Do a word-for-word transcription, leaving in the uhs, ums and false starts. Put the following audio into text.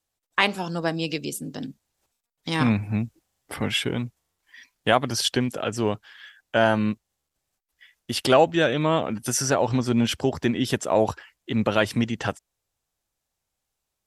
einfach nur bei mir gewesen bin. Ja. Mhm. Voll schön. Ja, aber das stimmt. Also ähm, ich glaube ja immer, und das ist ja auch immer so ein Spruch, den ich jetzt auch im Bereich Meditation